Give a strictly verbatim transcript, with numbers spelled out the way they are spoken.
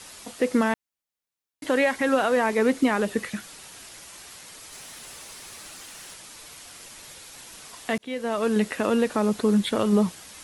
اتفق معاك. طريقة حلوة قوي عجبتني على فكرة. اكيد هقولك هقولك على طول ان شاء الله.